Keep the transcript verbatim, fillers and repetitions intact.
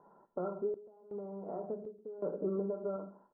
free time में ऐसा कुछ मतलब